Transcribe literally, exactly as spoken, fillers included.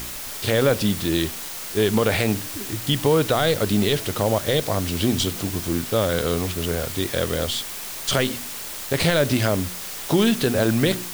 kalder dit, øh, må der han give både dig og dine efterkommere Abraham som sin, så du kan følge, der er, nu skal jeg se her, det er vers tre, der kalder de ham Gud, den almægtige,